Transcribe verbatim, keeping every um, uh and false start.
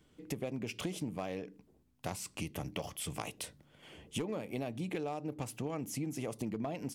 Die werden gestrichen, weil das geht dann doch zu weit. Junge, energiegeladene Pastoren ziehen sich aus den Gemeinden